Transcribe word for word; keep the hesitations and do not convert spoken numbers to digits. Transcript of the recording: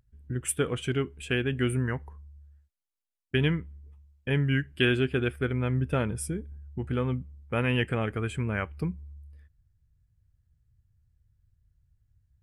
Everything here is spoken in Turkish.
Lükste aşırı şeyde gözüm yok. Benim en büyük gelecek hedeflerimden bir tanesi, bu planı ben en yakın arkadaşımla yaptım.